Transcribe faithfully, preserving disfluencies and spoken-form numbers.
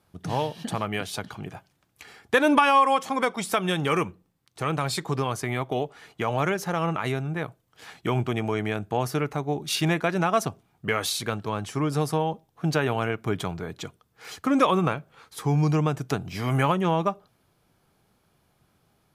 부터 전하며 시작합니다. 때는 바야흐로 천구백구십삼 년 여름. 저는 당시 고등학생이었고 영화를 사랑하는 아이였는데요. 용돈이 모이면 버스를 타고 시내까지 나가서 몇 시간 동안 줄을 서서 혼자 영화를 볼 정도였죠. 그런데 어느 날 소문으로만 듣던 유명한 영화가